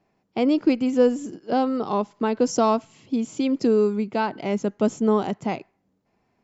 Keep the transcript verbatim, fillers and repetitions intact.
any criticism of Microsoft he seemed to regard as a personal attack